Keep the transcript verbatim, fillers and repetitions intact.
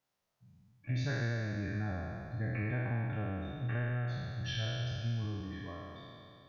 Quise decir nada, ya que era contra las reglas de usar estímulos visuales.